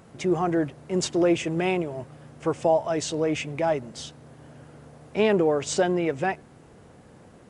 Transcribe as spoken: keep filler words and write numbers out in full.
two hundred installation manual for fault isolation guidance, and or send the event